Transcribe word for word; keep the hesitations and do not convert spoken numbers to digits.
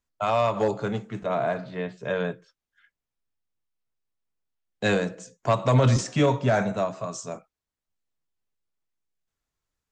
Aa, volkanik bir dağ Erciyes. Evet. Evet. Patlama riski yok yani daha fazla.